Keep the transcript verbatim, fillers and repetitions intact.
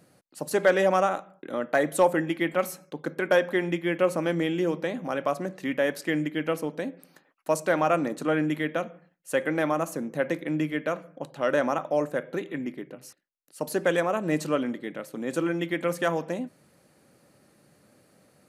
सबसे पहले हमारा टाइप्स ऑफ इंडिकेटर्स। तो कितने टाइप के इंडिकेटर्स हमें मेनली होते हैं? हमारे पास में थ्री टाइप्स के इंडिकेटर्स होते हैं। फर्स्ट है हमारा नेचुरल इंडिकेटर, सेकंड है हमारा सिंथेटिक इंडिकेटर और थर्ड है हमारा ऑल्फैक्टरी इंडिकेटर्स। सबसे पहले हमारा नेचुरल इंडिकेटर्स। तो नेचुरल इंडिकेटर्स क्या होते हैं?